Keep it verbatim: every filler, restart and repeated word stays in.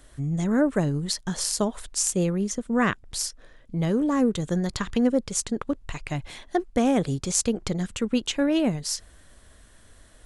There arose a soft series of raps, no louder than the tapping of a distant woodpecker, and barely distinct enough to reach her ears.